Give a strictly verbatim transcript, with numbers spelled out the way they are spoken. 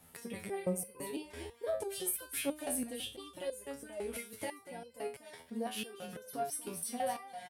który grają z innymi. No to wszystko przy okazji też imprezy, która już w ten piątek w naszym wrocławskim ciele